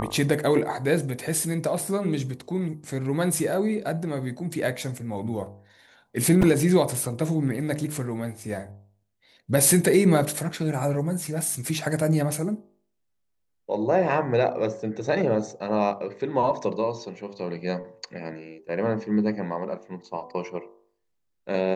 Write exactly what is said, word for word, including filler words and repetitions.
بتشدك قوي الاحداث، بتحس ان انت اصلا مش بتكون في الرومانسي قوي قد ما بيكون في اكشن في الموضوع. الفيلم لذيذ وهتستلطفه بما انك ليك في الرومانسي يعني. بس انت ايه، ما بتتفرجش غير على الرومانسي بس؟ مفيش حاجة تانية مثلا؟ والله يا عم لا، بس انت ثانية بس، انا فيلم افتر ده اصلا شفته قبل كده يعني، تقريبا الفيلم ده كان معمول ألفين وتسعتاشر.